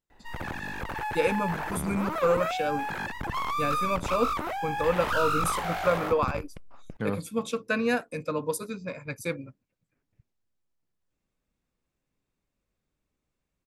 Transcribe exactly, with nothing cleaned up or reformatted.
يا اما بتفوز منه بطريقه وحشه قوي. يعني في ماتشات كنت اقول لك اه فينيسيوس ممكن يعمل اللي هو عايزه، لكن اه في ماتشات تانية انت لو بصيت احنا كسبنا.